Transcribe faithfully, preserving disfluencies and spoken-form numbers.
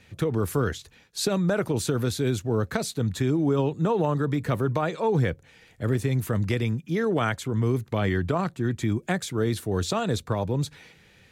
October first, some medical services we're accustomed to will no longer be covered by O H I P. Everything from getting earwax removed by your doctor to x-rays for sinus problems.